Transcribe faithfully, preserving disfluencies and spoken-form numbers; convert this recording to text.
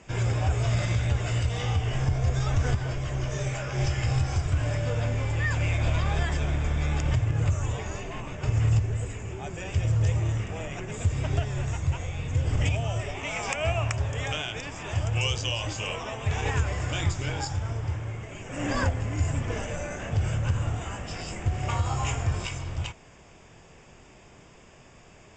Thanks, Miz.